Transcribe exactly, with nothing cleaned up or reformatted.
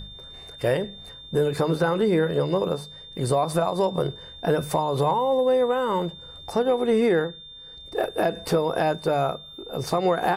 Okay? Then it comes down to here, and you'll notice exhaust valve's open, and it follows all the way around, clear over to here, at, at, till, at uh, somewhere